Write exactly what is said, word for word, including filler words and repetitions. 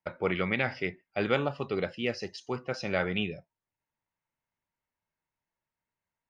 por el homenaje al ver las fotografías expuestas en la avenida.